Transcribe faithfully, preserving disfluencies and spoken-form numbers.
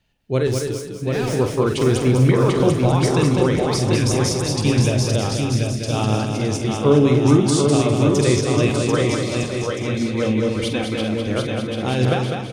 What is, what is now referred to as the Miracle Boston Grapes. This is the team that uh, uh, is the early roots of today's plant grape. When you really snap there, uh,